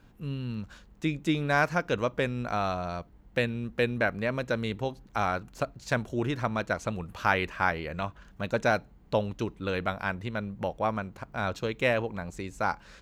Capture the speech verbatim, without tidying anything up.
อืมจริงๆนะถ้าเกิดว่าเป็นเอ่อเป็นเป็นแบบเนี้ยมันจะมีพวกอ่าแชมพูที่ทำมาจากสมุนไพรไทยอ่ะเนาะมันก็จะตรงจุดเลยบางอันที่มันบอกว่ามันอ่าช่วยแก้พวกหนังศีรษะ